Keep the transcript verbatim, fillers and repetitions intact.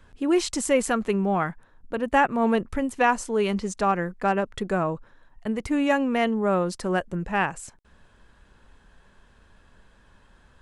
He wished to say something more, but at that moment Prince Vasily and his daughter got up to go, and the two young men rose to let them pass.